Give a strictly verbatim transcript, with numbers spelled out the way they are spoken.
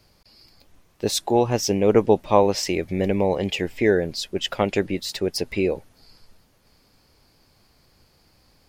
The school has a notable policy of minimal interference which contributes to its appeal.